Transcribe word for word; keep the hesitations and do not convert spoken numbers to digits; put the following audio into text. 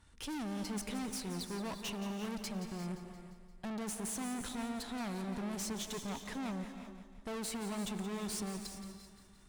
King and his councillors were watching and waiting there, and as the sun climbed high and the message did not come, those who wanted war said,